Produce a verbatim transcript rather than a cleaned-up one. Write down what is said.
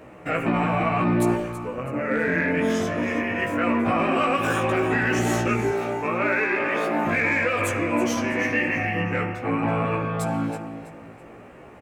erwarmt, weil ich sie verwachte müssen, weil ich wertlos sie erkannt.